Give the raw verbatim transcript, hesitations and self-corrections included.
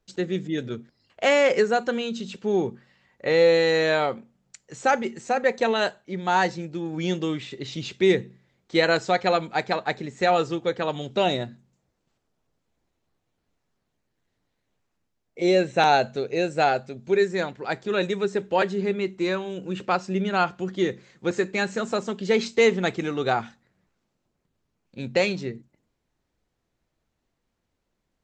ter vivido. É, exatamente, tipo, é, sabe, sabe aquela imagem do Windows X P, que era só aquela, aquela, aquele céu azul com aquela montanha? Exato, exato. Por exemplo, aquilo ali você pode remeter a um, um espaço liminar, porque você tem a sensação que já esteve naquele lugar, entende?